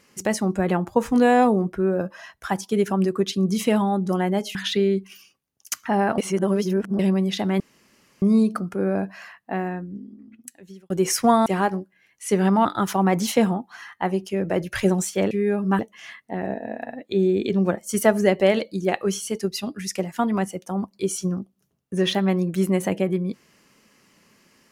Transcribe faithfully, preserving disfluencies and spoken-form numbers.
espace où on peut aller en profondeur, où on peut euh, pratiquer des formes de coaching différentes dans la nature, marcher, euh, essayer de revivre des cérémonies chamaniques, on peut euh, euh, vivre des soins, et cetera. Donc, c'est vraiment un format différent avec euh, bah, du présentiel, euh, et, et donc voilà, si ça vous appelle, il y a aussi cette option jusqu'à la fin du mois de septembre, et sinon, The Shamanic Business Academy.